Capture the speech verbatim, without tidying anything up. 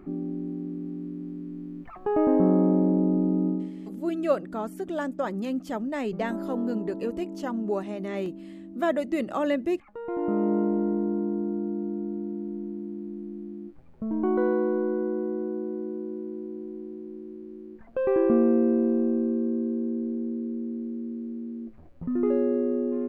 Vui nhộn có sức lan tỏa nhanh chóng này đang không ngừng được yêu thích trong mùa hè này. Và đội tuyển Olympic